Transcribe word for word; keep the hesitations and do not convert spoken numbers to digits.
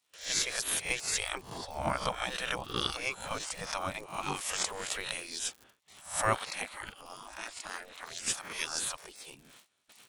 Because we hate to implore the wind to do a coat to get the wedding off for two or three days. For it would take her all that time to reach the realist of the king.